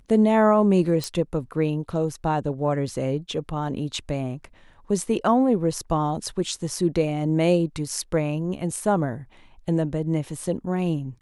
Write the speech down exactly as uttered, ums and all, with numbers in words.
The narrow, meager strip of green close by the water's edge upon each bank was the only response which the Sudan made to spring and summer and the beneficent rain.